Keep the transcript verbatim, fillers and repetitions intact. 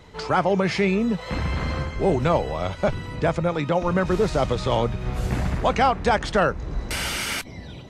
Travel machine? Whoa, no, uh, definitely don't remember this episode. Look out, Dexter!